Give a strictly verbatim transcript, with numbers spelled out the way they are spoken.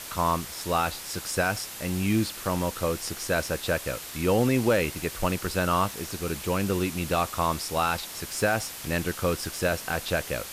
com slash success and use promo code success at checkout. The only way to get twenty percent off is to go to join delete me dot com slash success and enter code success at checkout.